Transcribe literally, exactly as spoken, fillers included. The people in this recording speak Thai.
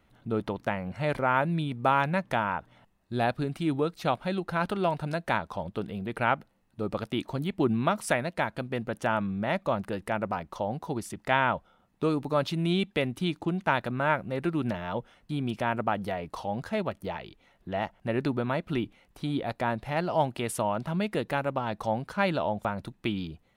โดยตกแต่งให้ร้านมีบาร์หน้ากากและพื้นที่เวิร์กช็อปให้ลูกค้าทดลองทำหน้ากากของตนเองด้วยครับโดยปกติคนญี่ปุ่นมักใส่หน้ากากกันเป็นประจำแม้ก่อนเกิดการระบาดของโควิด สิบเก้า โดยอุปกรณ์ชิ้นนี้เป็นที่คุ้นตากันมากในฤดูหนาวที่มีการระบาดใหญ่ของไข้หวัดใหญ่และในฤดูใบไม้ผลิที่อาการแพ้ละอองเกสรทำให้เกิดการระบาดของไข้ละอองฟางทุกปี